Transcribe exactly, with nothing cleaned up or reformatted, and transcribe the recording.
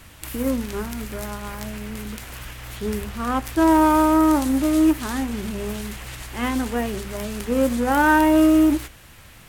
You're my bride. She hopped on behind him, and away they did ride.